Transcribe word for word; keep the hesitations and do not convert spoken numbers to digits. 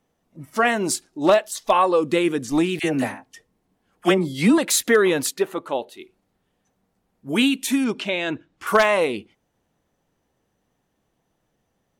And friends, let's follow David's lead in that. When you experience difficulty, we too can pray